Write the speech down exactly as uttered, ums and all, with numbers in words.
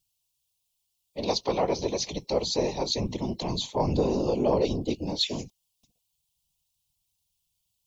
En las palabras del escritor se deja sentir un trasfondo de dolor e indignación.